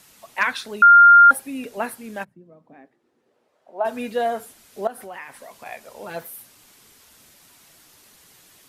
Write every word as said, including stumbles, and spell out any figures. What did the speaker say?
actually, let's be let's be messy real quick. Let me just let's laugh real quick. Let's